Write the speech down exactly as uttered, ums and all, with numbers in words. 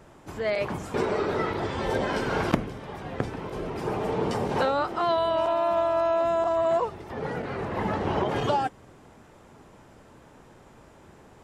sechs. Oh oh! Oh Gott!